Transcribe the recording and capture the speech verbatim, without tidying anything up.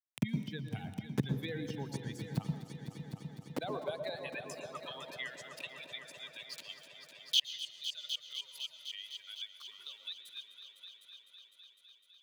Huge impact in a very short space of time. Now Rebecca and a team of volunteers are taking things to the next level. We set up a GoFundMe page and I've included a link to the